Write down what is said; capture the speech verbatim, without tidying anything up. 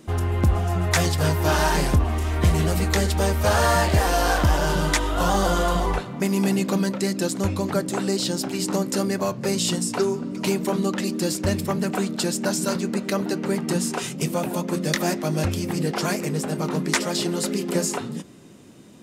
Quench my fire, and you love you quench my fire. Oh, many, many commentators, no congratulations. Please don't tell me about patience. You came from no clitters, learned from the preachers. That's how you become the greatest. If I fuck with the vibe, I'ma give it a try, and it's never gonna be trashing no speakers.